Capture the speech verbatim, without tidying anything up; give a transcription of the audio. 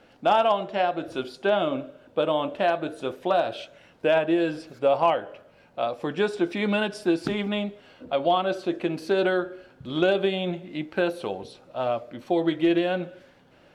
not on tablets of stone, but on tablets of flesh. That is the heart. Uh, for just a few minutes this evening, I want us to consider living epistles. Uh, before we get in,